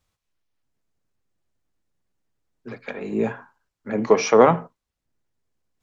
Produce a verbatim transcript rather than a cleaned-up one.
زكريا مات جوه الشجرة.